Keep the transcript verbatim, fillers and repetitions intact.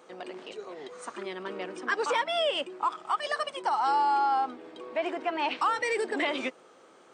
Malagkit. Sa kanya naman meron sa mukha. Abo si Ami! Okay lang kami dito. Um, very good kami. Oh, very good kami. Very good.